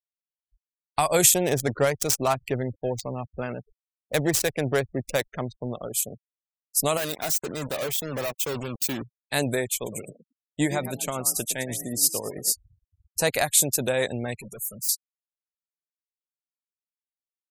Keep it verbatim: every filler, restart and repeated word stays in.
Our ocean is the greatest life-giving force on our planet. Every second breath we take comes from the ocean. It's not only us that need the ocean, but our children too, and their children. You have the chance to change these stories. Take action today and make a difference.